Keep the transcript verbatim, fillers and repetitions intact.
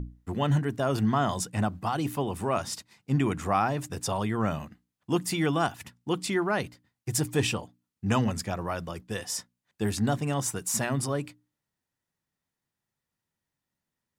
one hundred thousand miles and a body full of rust into a drive that's all your own. Look to your left. Look to your right. It's official. No one's got a ride like this. There's nothing else that sounds like...